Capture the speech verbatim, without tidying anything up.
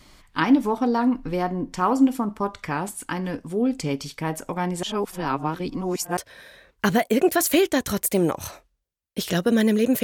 Eine Woche lang werden Tausende von Podcasts eine Wohltätigkeitsorganisation. Aber irgendwas fehlt da trotzdem noch. Ich glaube, meinem Leben